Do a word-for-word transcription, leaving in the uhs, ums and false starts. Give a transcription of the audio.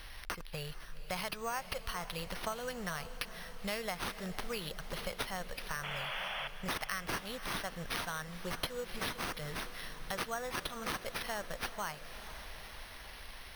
They had arrived at Padley the following night, no less than three of the Fitzherbert family, Mister Anthony, the seventh son, with two of his sisters, as well as Thomas Fitzherbert's wife.